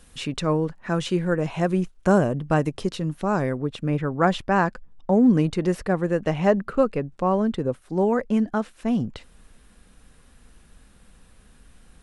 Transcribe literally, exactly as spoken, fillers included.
She told how she heard a heavy thud by the kitchen fire, which made her rush back, only to discover that the head cook had fallen to the floor in a faint.